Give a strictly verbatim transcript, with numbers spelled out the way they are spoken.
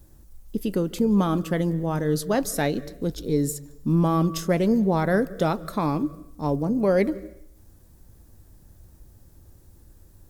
If you go to Mom Treading Water's website, which is mom treading water dot com, all one word,